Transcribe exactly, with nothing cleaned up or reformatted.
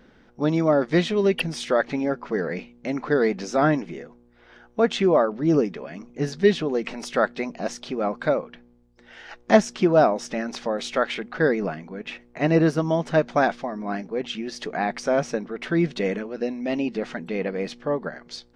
When you are visually constructing your query in Query Design View, what you are really doing is visually constructing S Q L code. S Q L stands for Structured Query Language, and it is a multi-platform language used to access and retrieve data within many different database programs.